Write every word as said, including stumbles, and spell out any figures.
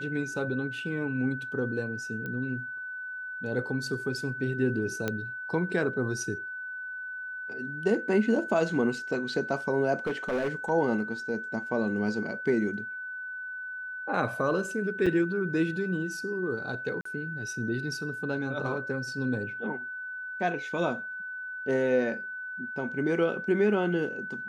de mim, sabe? Eu não tinha muito problema, assim. Eu não, não era como se eu fosse um perdedor, sabe? Como que era pra você? Depende da fase, mano. Você tá, você tá falando época de colégio, qual ano que você tá, tá falando, mais ou menos, período? Ah, fala assim do período desde o início até o fim, assim, desde o ensino fundamental Aham. até o ensino médio. Não. Cara, deixa eu te falar. É, então, primeiro, primeiro ano.